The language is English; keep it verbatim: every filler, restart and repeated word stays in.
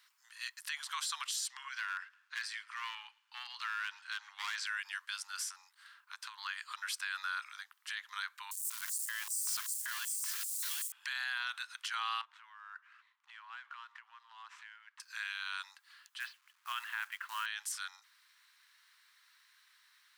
things go so much smoother as you grow older and, and wiser in your business, and I totally understand that. I think Jacob and I both have experienced some fairly, really bad jobs where, you know, I've gone through one lawsuit and just unhappy clients, and